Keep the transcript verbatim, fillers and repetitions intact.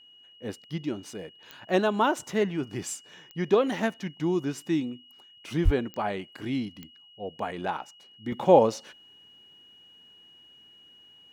as Gideon said. And I must tell you this, you don't have to do this thing driven by greed or by lust, because